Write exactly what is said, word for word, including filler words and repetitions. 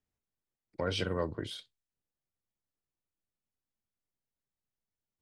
Ouais, j'irai voir Bruce.